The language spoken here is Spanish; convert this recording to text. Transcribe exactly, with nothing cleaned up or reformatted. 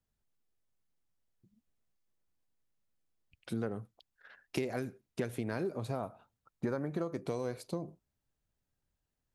Claro. Que al, que al final, o sea, yo también creo que todo esto